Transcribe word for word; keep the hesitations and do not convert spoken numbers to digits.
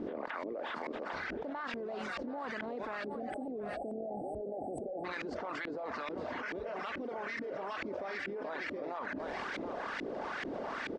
What's the matter, Ray? More than eyebrows. This country is outside. We're not going to remake a Rocky five here. Right. No.